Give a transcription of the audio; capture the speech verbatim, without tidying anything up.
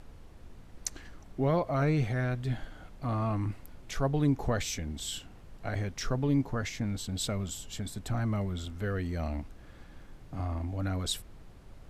Well, I had um, troubling questions. I had troubling questions since I was since the time I was very young. Um, when I was